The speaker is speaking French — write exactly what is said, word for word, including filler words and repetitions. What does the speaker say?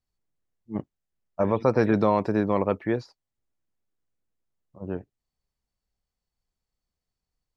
Mm. Avant ça, t'étais dans, t'étais dans le rap U S? Ok.